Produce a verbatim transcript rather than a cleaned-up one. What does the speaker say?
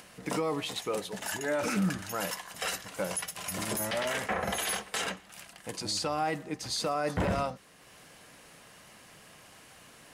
The garbage disposal. Yes. Right. Okay. All right. It's a side. It's a side. Uh,